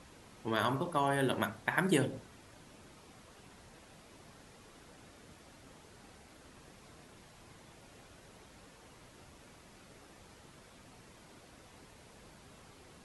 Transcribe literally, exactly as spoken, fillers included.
Mà ông có coi Lật Mặt tám chưa?